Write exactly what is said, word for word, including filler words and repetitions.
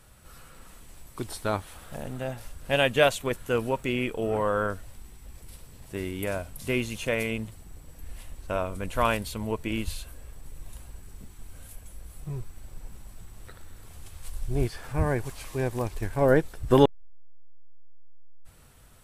Good stuff. And uh, and I adjust with the Whoopee or the uh, daisy chain. So I've been trying some Whoopees. Hmm. Neat. All right, what do we have left here? All right, the little